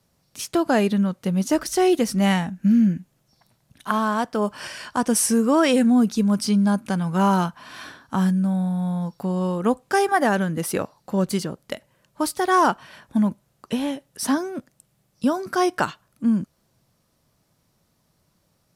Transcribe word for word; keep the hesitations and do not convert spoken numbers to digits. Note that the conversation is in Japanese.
人がいるのってめちゃくちゃいいですね。うん。ああ、あと、あとすごいエモい気持ちになったのが、あのー、こう、ろっかいまであるんですよ、高知城って。そしたら、この、え、さん、よんかいか。うん。